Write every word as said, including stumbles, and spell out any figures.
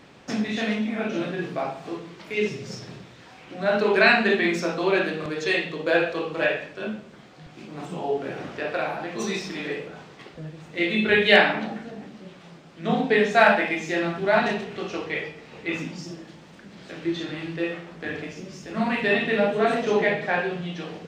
semplicemente in ragione del fatto che esiste. Un altro grande pensatore del Novecento, Bertolt Brecht, in una sua opera teatrale, così scriveva: e vi preghiamo, non pensate che sia naturale tutto ciò che esiste, semplicemente perché esiste. Non ritenete naturale ciò che accade ogni giorno.